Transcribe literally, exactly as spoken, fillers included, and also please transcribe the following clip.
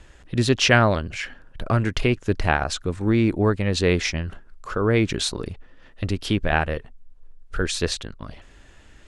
It is a challenge to undertake the task of reorganization courageously and to keep at it persistently.